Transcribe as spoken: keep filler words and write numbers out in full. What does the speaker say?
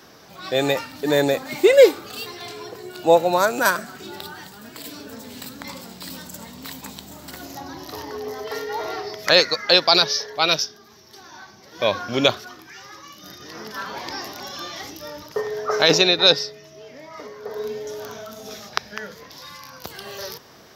Nenek, nenek, sini. Mau kemana? Ayo, ayo panas, panas. Oh, Bunda. Ayo sini terus.